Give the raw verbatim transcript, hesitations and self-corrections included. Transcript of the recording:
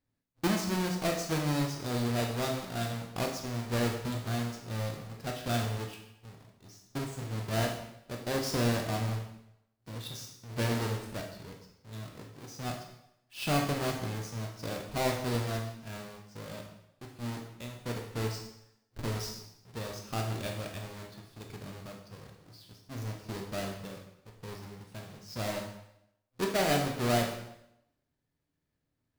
In swingers, out swingers, uh, you have one um, out swinger right behind uh, the touchline, which is instantly bad, but also um, there's just very little threat to it. You know, it, it's not sharp enough and it's not uh, powerful enough, and uh, if you aim for the post, post, there's hardly ever anyone to flick it on, but uh, it's just easily killed by the opposing defender. So if I have the right